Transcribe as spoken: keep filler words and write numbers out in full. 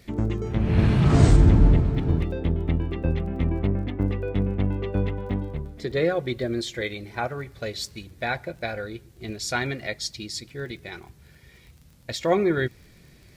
Today I'll be demonstrating how to replace the backup battery in the Simon X T security panel. I strongly recommend